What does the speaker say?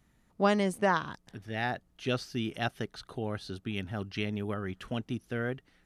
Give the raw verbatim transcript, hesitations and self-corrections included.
When is that? That, just the ethics course is being held January twenty-third